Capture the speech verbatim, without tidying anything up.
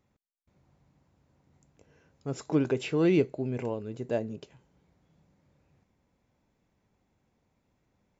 а сколько человек умерло на титанике